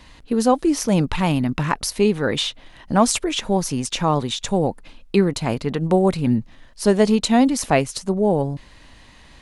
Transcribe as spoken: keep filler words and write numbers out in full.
He was obviously in pain and perhaps feverish, and Osterbridge Hawsey's childish talk irritated and bored him, so that he turned his face to the wall.